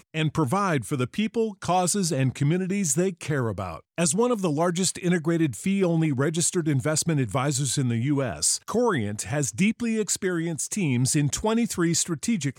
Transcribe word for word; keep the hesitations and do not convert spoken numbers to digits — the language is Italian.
and provide for the people, causes, and communities they care about. As one of the largest integrated fee-only registered investment advisors in the U S, Corient has deeply experienced teams in twenty-three strategic